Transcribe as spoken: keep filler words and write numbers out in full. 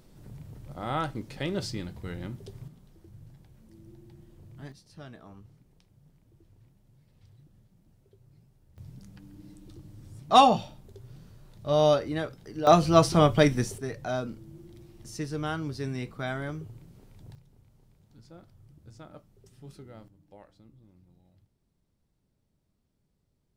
Ah, I can kind of see an aquarium. Let's turn it on. Oh! Oh, you know, last, last time I played this, the um, Scissor Man was in the aquarium. Is that, is that a photograph of Bart Simpson on the wall?